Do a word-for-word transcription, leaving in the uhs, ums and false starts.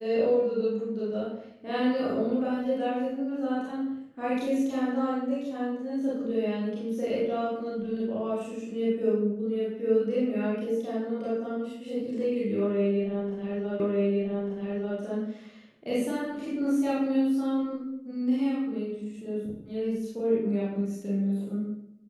Eee, orada da burada da. Yani onu bence dert edinme zaten herkes kendi hâlinde kendine takılıyor yani. Kimse etrafına dönüp, "A, şu şunu yapıyor, bu bunu yapıyor." demiyor. Herkes kendine odaklanmış bir şekilde geliyor oraya gelenler zaten. E, sen fitness yapmıyorsan ne yapmayı düşünüyorsun ya da hiç spor mu yapmak istemiyorsun?